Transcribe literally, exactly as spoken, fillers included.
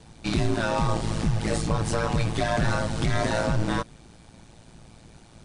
You know, guess one time we gotta get up now.